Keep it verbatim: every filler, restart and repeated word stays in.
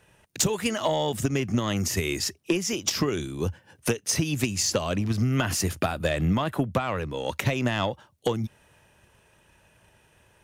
Talking of the mid nineties, is it true that T V star, and he was massive back then, Michael Barrymore, came out on